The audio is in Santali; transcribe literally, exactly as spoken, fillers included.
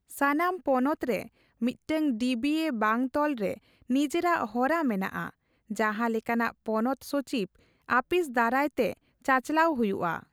ᱥᱟᱱᱟᱢ ᱯᱚᱱᱚᱛ ᱨᱮ ᱢᱤᱫᱴᱟᱝ ᱰᱤᱹᱵᱤᱹᱮᱹ ᱵᱟᱝᱛᱚᱞ ᱨᱮ ᱱᱤᱡᱮᱨᱟᱜ ᱦᱚᱨᱟ ᱢᱮᱱᱟᱜᱼᱟ, ᱡᱟᱦᱟᱸ ᱞᱮᱠᱟᱱᱟᱜ ᱯᱚᱱᱚᱛ ᱥᱚᱪᱤᱵᱽ ᱟᱹᱯᱤᱥ ᱫᱟᱨᱟᱭ ᱛᱮ ᱪᱟᱪᱟᱞᱟᱣ ᱦᱩᱭᱩᱜᱼᱟ ᱾